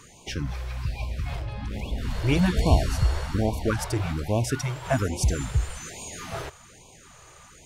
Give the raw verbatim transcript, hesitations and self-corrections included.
Nina Clark, Northwestern University, Evanston.